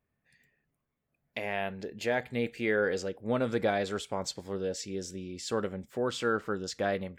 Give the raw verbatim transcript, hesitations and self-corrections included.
And Jack Napier is like one of the guys responsible for this. He is the sort of enforcer for this guy named